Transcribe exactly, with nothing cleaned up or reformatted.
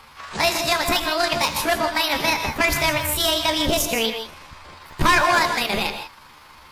Ladies and gentlemen, taking a look at that triple main event, the first ever in C A E W history. Part one main event.